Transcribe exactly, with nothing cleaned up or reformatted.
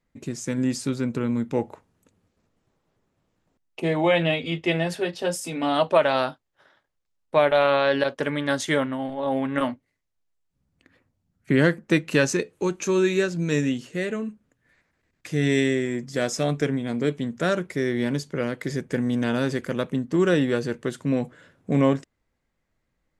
que estén listos dentro de muy poco. Qué bueno. ¿Y tienes fecha estimada para, para la terminación o aún no? Fíjate que hace ocho días me dijeron que ya estaban terminando de pintar, que debían esperar a que se terminara de secar la pintura y hacer pues como una última.